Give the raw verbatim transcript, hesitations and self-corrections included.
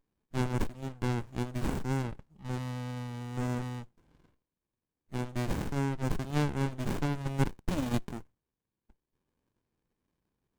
yang bisa rasanya yang bisa mengerti gitu.